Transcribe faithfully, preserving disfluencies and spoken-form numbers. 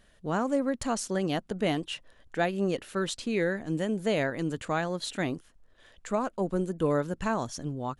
While they were tussling at the bench, dragging it first here and then there in the trial of strength, Trot opened the door of the palace and walked